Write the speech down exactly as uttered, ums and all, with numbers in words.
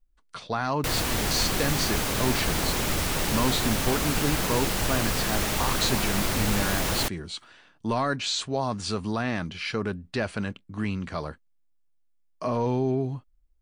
clouds, and extensive oceans. Most importantly, both planets had oxygen in their atmospheres. Large swaths of land showed a definite green color. Oh